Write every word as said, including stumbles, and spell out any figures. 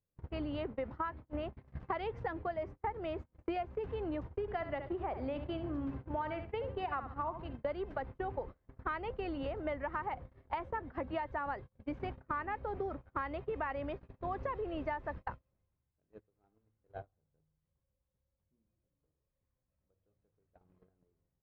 के लिए विभाग ने हरेक संकुल स्तर में सीएससी की नियुक्ति कर रखी है, लेकिन मॉनिटरिंग के अभाव के गरीब बच्चों को खाने के लिए मिल रहा है ऐसा घटिया चावल जिसे खाना तो दूर खाने के बारे में सोचा भी नहीं जा सकता।